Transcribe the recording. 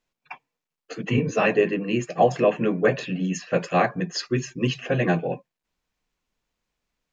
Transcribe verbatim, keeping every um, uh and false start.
Zudem sei der demnächst auslaufende Wet-Lease-Vertrag mit Swiss nicht verlängert worden.